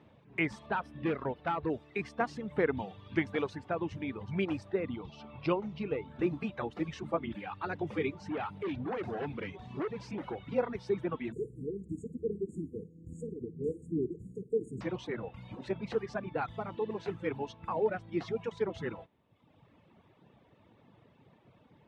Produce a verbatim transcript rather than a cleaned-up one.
Estás derrotado, estás enfermo. Desde los Estados Unidos, Ministerios John Gilley le invita a usted y su familia a la conferencia El Nuevo Hombre. Jueves cinco, viernes seis de noviembre. cero cero. Un servicio de sanidad para todos los enfermos a horas dieciocho cero cero.